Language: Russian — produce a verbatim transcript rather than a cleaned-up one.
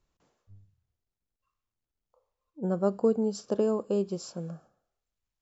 новогодний стрел эдисона